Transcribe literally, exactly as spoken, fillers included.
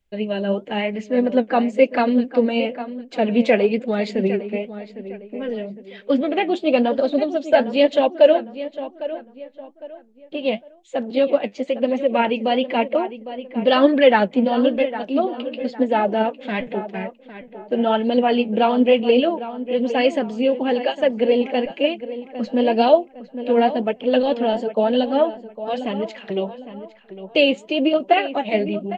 Calorie वाला होता है, जिसमें मतलब कम से कम तुम्हें चर्बी चढ़ेगी तुम्हारे शरीर पे, समझ रहे हो। उसमें पता है कुछ नहीं करना होता, उसमें तुम सब सब्जियां चॉप करो, ठीक है, सब्जियों को अच्छे से एकदम ऐसे बारीक बारीक काटो। ब्राउन ब्रेड आती, नॉर्मल ब्रेड मत लो क्योंकि उसमें ज्यादा फैट होता है, तो नॉर्मल वाली ब्राउन ब्रेड ले लो। फिर सारी सब्जियों को हल्का सा ग्रिल करके उसमें लगाओ, थोड़ा सा बटर लगाओ, थोड़ा सा कॉर्न लगाओ और सैंडविच खा लो। टेस्टी भी होता है और हेल्दी भी।